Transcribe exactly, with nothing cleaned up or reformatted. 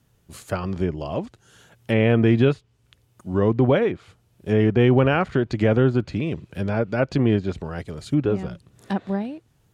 found that they loved, and they just rode the wave. They, they went after it together as a team, and that, that to me is just miraculous. Who does yeah. that? Uh, right?